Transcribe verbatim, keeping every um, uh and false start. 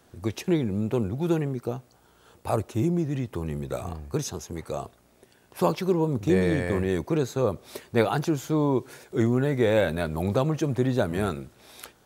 그 천억이 넘는 돈 누구 돈입니까? 바로 개미들이 돈입니다. 음. 그렇지 않습니까? 수학적으로 보면 개미들이 네. 돈이에요. 그래서 내가 안철수 의원에게 내가 농담을 좀 드리자면